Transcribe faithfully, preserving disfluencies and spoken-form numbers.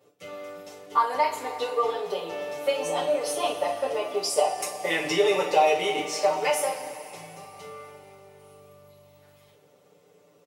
On the next McDougal M D, things under your sink that could make you sick. And dealing with diabetes. Don't miss it.